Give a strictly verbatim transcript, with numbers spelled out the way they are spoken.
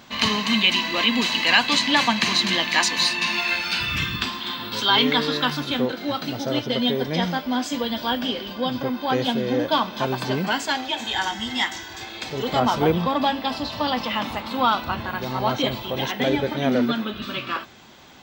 menjadi dua ribu tiga ratus delapan puluh sembilan kasus. Selain kasus-kasus yang terkuak di publik dan yang tercatat masih banyak lagi ribuan perempuan yang bungkam atas kekerasan yang dialaminya, terutama bagi korban kasus pelecehan seksual lantaran khawatir tidak adanya perlindungan bagi mereka.